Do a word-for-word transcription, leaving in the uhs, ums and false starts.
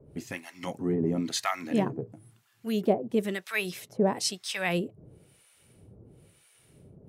everything and not really understand any yeah. of it. We get given a brief to actually curate